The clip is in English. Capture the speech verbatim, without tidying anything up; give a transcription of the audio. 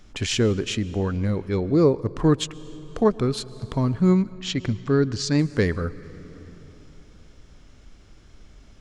to show that she bore no ill will, approached Porthos, upon whom she conferred the same favor.